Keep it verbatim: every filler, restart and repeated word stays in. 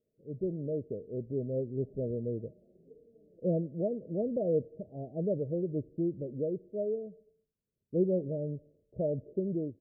It didn't make it. It didn't. It just never made it. And one, one by a, uh, I've never heard of this group, but Yay Slayer, they wrote one called Fingers